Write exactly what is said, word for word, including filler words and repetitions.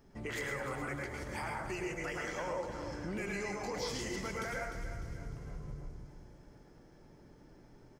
غير انك حابين يطيحوك من اليوم كلشي يتبدل.